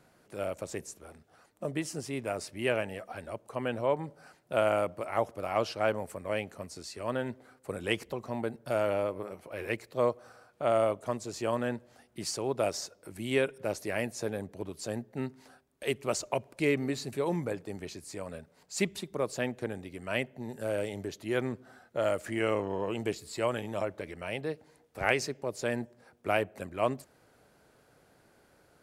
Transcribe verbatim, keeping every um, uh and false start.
äh, versetzt werden. Dann wissen Sie, dass wir eine, ein Abkommen haben, äh, auch bei der Ausschreibung von neuen Konzessionen, von Elektrokonzessionen, äh, ist so, dass wir, dass die einzelnen Produzenten etwas abgeben müssen für Umweltinvestitionen. siebzig Prozent können die Gemeinden äh, investieren äh, für Investitionen innerhalb der Gemeinde, dreißig Prozent bleibt dem Land.